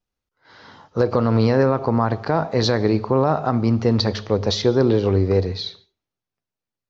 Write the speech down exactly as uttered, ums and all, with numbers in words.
L'economia de la comarca és agrícola amb intensa explotació de les oliveres.